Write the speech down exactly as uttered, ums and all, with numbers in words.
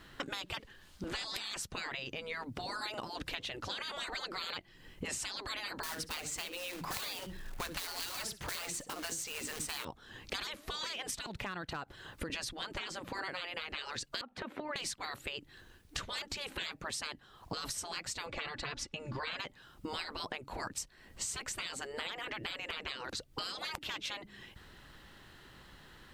make it the last party in your boring old kitchen. Claudia Moira Legrand is celebrating our birds by saving you grain with the lowest price of the season sale. Got a fully installed countertop for just one thousand four hundred ninety-nine dollars, up to forty square feet, twenty-five percent off select stone countertops in granite, marble, and quartz. six thousand nine hundred ninety-nine dollars, all in kitchen.